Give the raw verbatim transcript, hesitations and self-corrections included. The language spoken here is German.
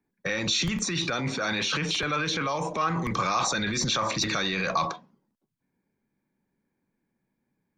Er entschied sich dann für eine schriftstellerische Laufbahn und brach seine wissenschaftliche Karriere ab.